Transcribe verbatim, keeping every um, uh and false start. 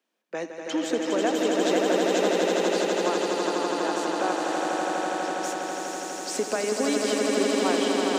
bah, tout ce poids-là fait que j'aime pas les gens. C'est pas, c'est pas héroïque, le courage.